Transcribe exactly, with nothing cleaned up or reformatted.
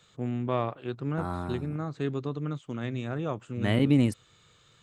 Zumba, ये तो मैंने लेकिन हाँ, ना सही बताओ तो मैंने सुना ही नहीं यार, ये ऑप्शन में दे मैंने दो। भी नहीं